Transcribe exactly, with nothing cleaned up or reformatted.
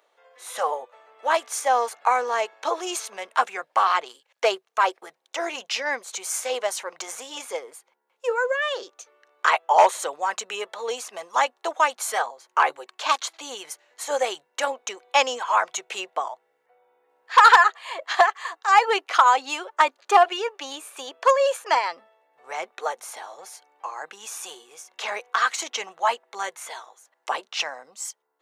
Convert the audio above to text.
So, white cells are like policemen of your body. They fight with dirty germs to save us from diseases. You are right. I also want to be a policeman like the white cells. I would catch thieves so they don't do any harm to people. I would call you a W B C policeman. Red blood cells, R B Cs, carry oxygen white blood cells, fight germs,